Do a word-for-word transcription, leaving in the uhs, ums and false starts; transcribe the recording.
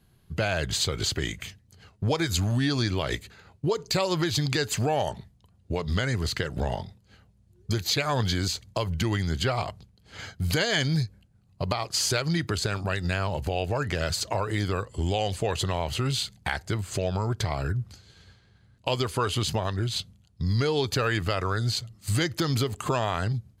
badge, so to speak. What it's really like. What television gets wrong. What many of us get wrong. The challenges of doing the job. Then, about seventy percent right now of all of our guests are either law enforcement officers, active, former, retired, other first responders, military veterans, victims of crime,